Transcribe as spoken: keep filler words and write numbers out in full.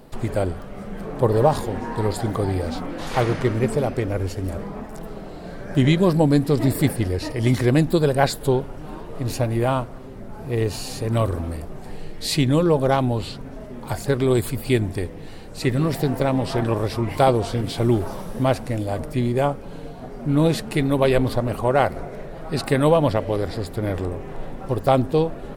Hospital, por debajo de los cinco días, algo que merece la pena reseñar. Vivimos momentos difíciles, el incremento del gasto en sanidad es enorme. Si no logramos hacerlo eficiente, si no nos centramos en los resultados en salud más que en la actividad, no es que no vayamos a mejorar, es que no vamos a poder sostenerlo. Por tanto,